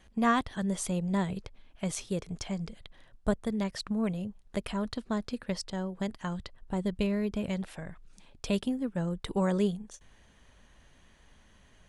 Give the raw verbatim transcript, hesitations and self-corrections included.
not on the same night as he had intended, but the next morning the Count of Monte Cristo went out by the Barrière des Enfers, taking the road to Orleans.